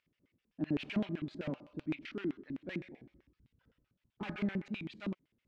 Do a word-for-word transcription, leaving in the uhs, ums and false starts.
and has shown himself to be true and faithful. I guarantee you some